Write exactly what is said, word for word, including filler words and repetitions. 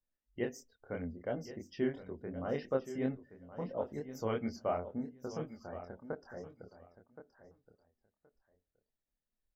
Jetzt können Sie ganz gechillt durch den Mai spazieren und auf Ihr Zeugnis warten, das am Freitag verteilt wird.